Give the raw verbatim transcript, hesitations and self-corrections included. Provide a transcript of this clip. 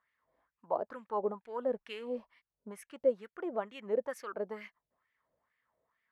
Bathroom போகணும் போல இருக்கே. மிஸ் கிட்ட எப்படி வண்டியை நிறுத்த சொல்றது?